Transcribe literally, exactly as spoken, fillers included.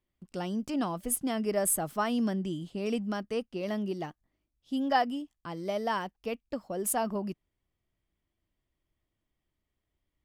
ಕ್ಲೈಂಟಿನ್ ಆಫೀಸ್‌ನ್ಯಾಗಿರ ಸಫಾಯಿ ಮಂದಿ ಹೇಳಿದ್ ಮಾತೇ ಕೇಳಂಗಿಲ್ಲಾ ಹಿಂಗಾಗಿ ಅಲ್ಲೆಲ್ಲಾ ಕೆಟ್ಟ್ ಹೊಲಸಾಗ್ಹೋಗಿತ್ತು.